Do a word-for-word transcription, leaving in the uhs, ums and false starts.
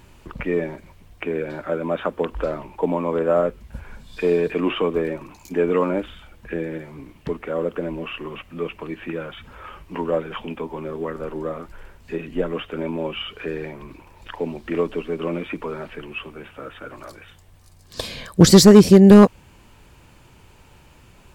que, que además aporta como novedad eh, el uso de, de drones, eh, porque ahora tenemos los dos policías rurales junto con el guarda rural, eh, ya los tenemos eh, como pilotos de drones y pueden hacer uso de estas aeronaves. Usted está diciendo